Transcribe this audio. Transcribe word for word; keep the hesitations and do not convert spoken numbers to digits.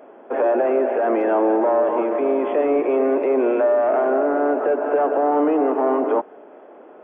فليس من الله في شيء إلا أن تتقوا منهم